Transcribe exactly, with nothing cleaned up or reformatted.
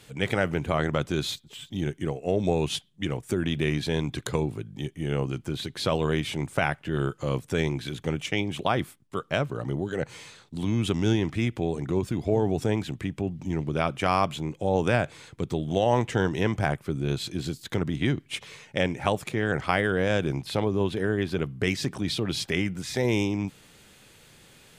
Nick and I have been talking about this, you know, you know, almost, you know, thirty days into COVID, you, you know, that this acceleration factor of things is going to change life forever. I mean, we're going to lose a million people and go through horrible things and people, you know, without jobs and all that. But the long-term impact for this is it's going to be huge. And healthcare and higher ed and some of those areas that have basically sort of stayed the same,